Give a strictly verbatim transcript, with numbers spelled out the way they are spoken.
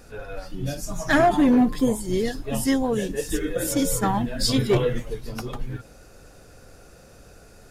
un rue Mon Plaisir, zéro huit, six cents Givet.